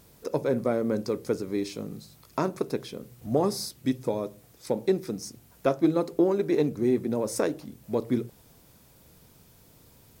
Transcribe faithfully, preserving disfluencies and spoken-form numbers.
of environmental preservation and protection must be taught from infancy. That will not only be engraved in our psyche, but will